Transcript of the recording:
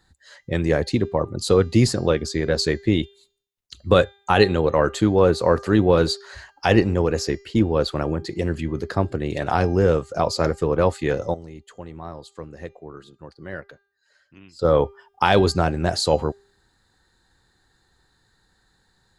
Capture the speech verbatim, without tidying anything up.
in the I T department. So a decent legacy at S A P. But I didn't know what R two was, R three was. I didn't know what S A P was when I went to interview with the company. And I live outside of Philadelphia, only twenty miles from the headquarters of North America. Mm. So I was not in that software.